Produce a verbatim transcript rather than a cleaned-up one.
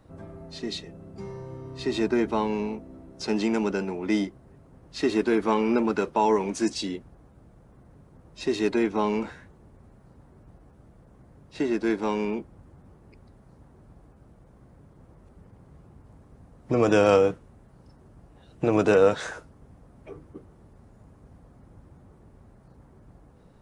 谢谢，谢谢对方曾经那么的努力，谢谢对方那么的包容自己，谢谢对方，谢谢对方那么的，那么的。